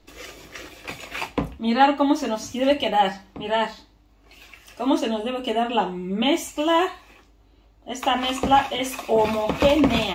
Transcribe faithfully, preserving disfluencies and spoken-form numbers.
Mirar cómo se nos debe quedar, mirar cómo se nos debe quedar la mezcla. Esta mezcla es homogénea.